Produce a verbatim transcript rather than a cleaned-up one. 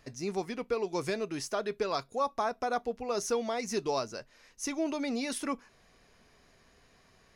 desenvolvido pelo governo do estado e pela Coapar para a população mais idosa. Segundo o ministro,